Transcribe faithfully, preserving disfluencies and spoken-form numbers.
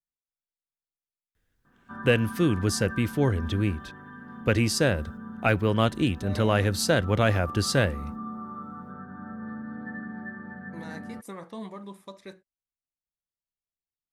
Then food was set before him to eat. But he said, I will not eat until I have said what I have to say. ما أكيد سمعتهم برضو في فترة